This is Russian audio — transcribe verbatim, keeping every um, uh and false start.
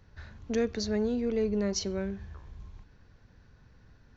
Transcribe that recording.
джой позвони юлия игнатьева